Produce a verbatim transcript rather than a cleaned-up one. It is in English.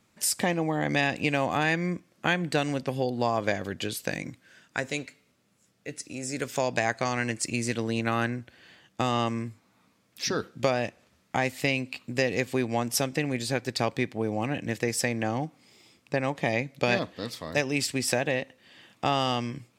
That's kind of where I'm at. You know, I'm I'm done with the whole law of averages thing. I think it's easy to fall back on and it's easy to lean on. Um, sure. But I think that if we want something, we just have to tell people we want it. And if they say no, then okay. But yeah, that's fine. At least we said it. Um,